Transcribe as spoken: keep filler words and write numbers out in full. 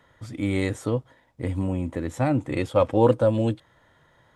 y eso es muy interesante, eso aporta mucho